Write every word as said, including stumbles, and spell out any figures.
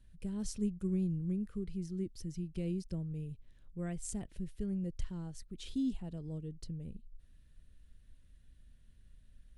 ghastly grin wrinkled his lips as he gazed on me, where I sat fulfilling the task which he had allotted to me.